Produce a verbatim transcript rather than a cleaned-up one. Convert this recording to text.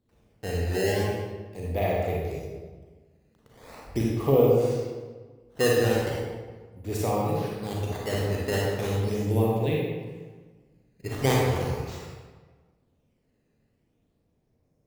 and bad thinking. Because they're dishonest, and bluntly, it's not